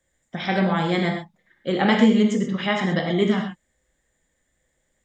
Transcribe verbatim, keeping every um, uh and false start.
في حاجة معينة، الأماكن اللي أنتِ بتروحيها فأنا باقلّدها.